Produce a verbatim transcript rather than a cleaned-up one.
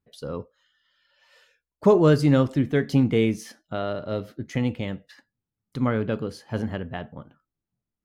So quote was, you know, through thirteen days uh, of training camp, Demario Douglas hasn't had a bad one.